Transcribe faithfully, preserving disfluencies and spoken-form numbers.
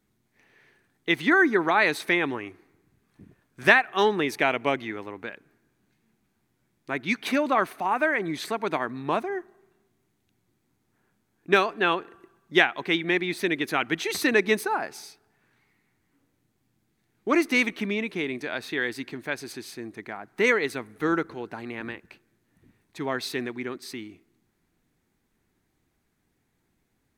If you're Uriah's family, that only's got to bug you a little bit. Like, you killed our father and you slept with our mother? No, no, yeah, okay, maybe you sin against God, but you sin against us. What is David communicating to us here as he confesses his sin to God? There is a vertical dynamic to our sin that we don't see.